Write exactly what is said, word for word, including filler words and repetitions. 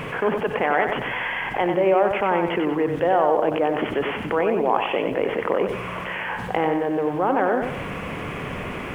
with the parent, and they are trying to rebel against this brainwashing, basically. And then the runner